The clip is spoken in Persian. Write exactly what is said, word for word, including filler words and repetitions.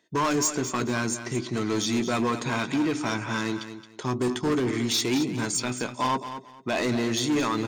با استفاده از تکنولوژی و با تغییر فرهنگ تا به طور ریشه‌ای مصرف آب و انرژی آنها